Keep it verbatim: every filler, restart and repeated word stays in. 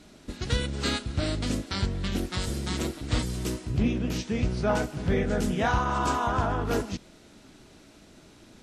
Liebe steht seit vielen Jahren